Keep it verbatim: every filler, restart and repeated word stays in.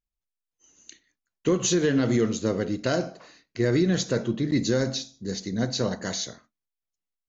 Tots eren avions de veritat que havien estat utilitzats destinats a la caça.